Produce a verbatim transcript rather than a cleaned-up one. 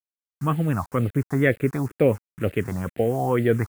Más o menos, cuando fuiste allá, ¿qué te gustó? Los que tenían pollos de